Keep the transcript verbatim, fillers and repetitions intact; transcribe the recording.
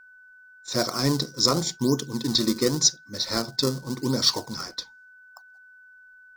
Vereint Sanftmut und Intelligenz mit Härte und Unerschrockenheit.